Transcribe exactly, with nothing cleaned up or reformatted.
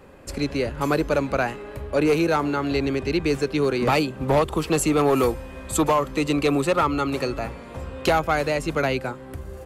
संस्कृति है, हमारी परंपरा है, और यही राम नाम लेने में तेरी बेइज्जती हो रही है। भाई बहुत खुश नसीब है वो लोग, सुबह उठते जिनके मुंह से राम नाम निकलता है। क्या फ़ायदा ऐसी पढ़ाई का,